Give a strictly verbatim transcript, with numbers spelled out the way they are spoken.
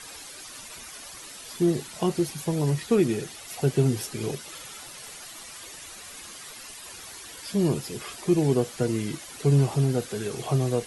で、アーティストさんがあの一人でされてるんですけど、そうなんですよ。フクロウだったり、鳥の羽だったり、お花だっ